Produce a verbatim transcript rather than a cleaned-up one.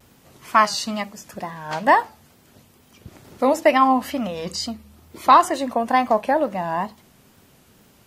faixinha costurada. Vamos pegar um alfinete, fácil de encontrar em qualquer lugar.